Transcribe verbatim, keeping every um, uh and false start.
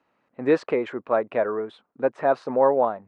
In this case, replied Caderousse, let's have some more wine.